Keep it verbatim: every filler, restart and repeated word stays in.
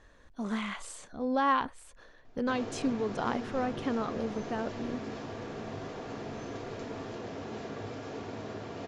Alas, alas, then I too will die, for I cannot live without you.